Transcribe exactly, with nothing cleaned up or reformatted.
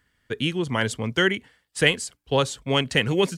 The Eagles minus one thirty. Saints plus one ten. Who wants to